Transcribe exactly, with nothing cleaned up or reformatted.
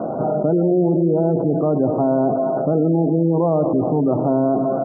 فالموريات قدحا فالمغيرات صبحا